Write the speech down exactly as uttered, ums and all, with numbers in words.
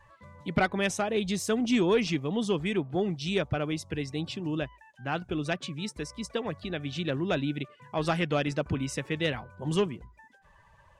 E para começar a edição de hoje, vamos ouvir o bom dia para o ex-presidente Lula, dado pelos ativistas que estão aqui na vigília Lula Livre aos arredores da Polícia Federal. Vamos ouvir.